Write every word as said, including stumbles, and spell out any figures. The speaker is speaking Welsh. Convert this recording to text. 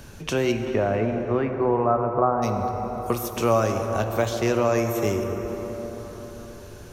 Dreigiau ddwy gôl ar y blaen wrth droi ac felly roedd hi.